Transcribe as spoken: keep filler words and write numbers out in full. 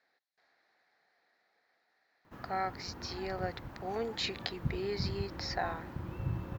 как сделать пончики без яйца